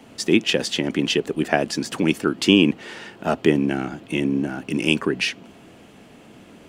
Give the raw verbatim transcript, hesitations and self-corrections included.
state chess championship that we've had since twenty thirteen up in uh, in uh, in Anchorage.